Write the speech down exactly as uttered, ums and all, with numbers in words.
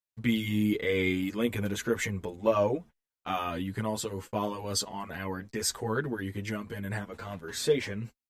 be a link in the description below. Uh, you can also follow us on our Discord, where you can jump in and have a conversation.